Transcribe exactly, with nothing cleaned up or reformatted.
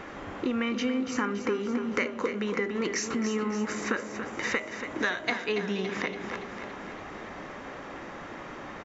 Imagine something that could be the next new fad, fad, the F A D, fad.